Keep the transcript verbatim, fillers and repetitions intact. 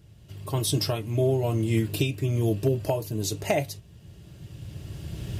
concentrate more on you keeping your bull python as a pet